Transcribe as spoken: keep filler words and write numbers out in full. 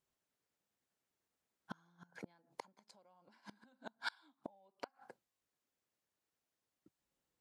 아 그냥 단타처럼 어 딱